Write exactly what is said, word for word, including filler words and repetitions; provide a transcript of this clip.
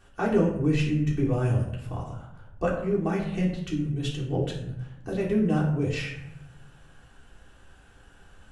I don't wish you to be violent, Father, but you might hint to Mister Moulton that I do not wish